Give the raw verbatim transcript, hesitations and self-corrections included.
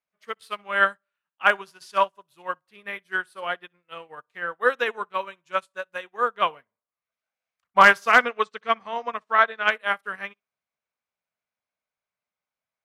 trip somewhere. I was a self-absorbed teenager, so I didn't know or care where they were going, just that they were going. My assignment was to come home on a Friday night after hanging